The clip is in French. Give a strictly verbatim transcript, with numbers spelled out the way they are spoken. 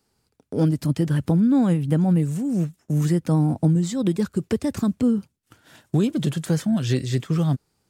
On est tenté de répondre non, évidemment, mais vous, vous, vous êtes en, en mesure de dire que peut-être un peu. Oui, mais de toute façon, j'ai, j'ai toujours un